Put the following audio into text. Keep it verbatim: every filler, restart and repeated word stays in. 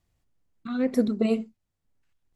Ah, tudo bem.